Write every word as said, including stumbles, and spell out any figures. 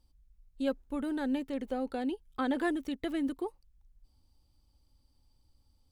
ఎప్పుడూ నన్నే తిడతావు కానీ అనఘను తిట్టవెందుకు?